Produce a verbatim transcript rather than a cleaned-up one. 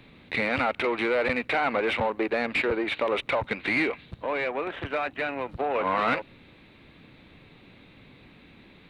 Ken, I told you that any time. I just want to be damn sure these fellas talking to you. Oh, yeah, well, this is our general board. All right.